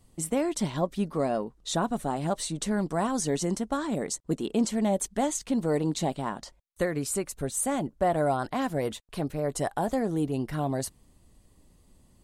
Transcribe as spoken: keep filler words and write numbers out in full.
is there to help you grow. Shopify helps you turn browsers into buyers with the internet's best converting checkout. thirty-six percent better on average compared to other leading commerce